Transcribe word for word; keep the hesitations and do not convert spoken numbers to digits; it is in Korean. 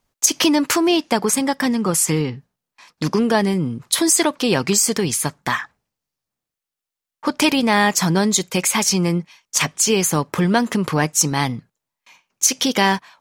치킨은 품이 있다고 생각하는 것을 누군가는 촌스럽게 여길 수도 있었다. 호텔이나 전원주택 사진은 잡지에서 볼 만큼 보았지만 치키가